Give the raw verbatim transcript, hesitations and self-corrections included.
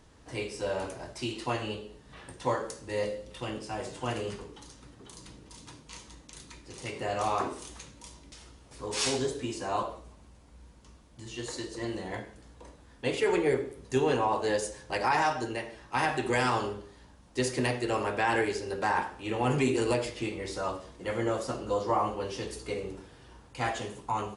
Takes a, a T twenty a torque bit, twenty, size twenty, to take that off. So we'll pull this piece out. This just sits in there. Make sure when you're doing all this, like I have the I have the ground disconnected on my batteries in the back. You don't want to be electrocuting yourself. You never know if something goes wrong when shit's getting catching on